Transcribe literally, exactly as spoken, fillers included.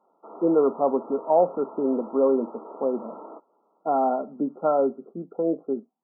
in the Republic, you're also seeing the brilliance of Plato, uh, because he paints his